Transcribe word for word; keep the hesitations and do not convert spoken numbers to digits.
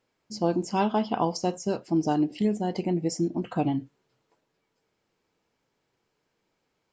zeugen zahlreiche Aufsätze von seinem vielseitigen Wissen und Können.